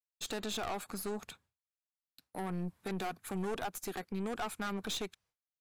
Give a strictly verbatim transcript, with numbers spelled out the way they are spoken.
städtische aufgesucht und bin dort vom Notarzt direkt in die Notaufnahme geschickt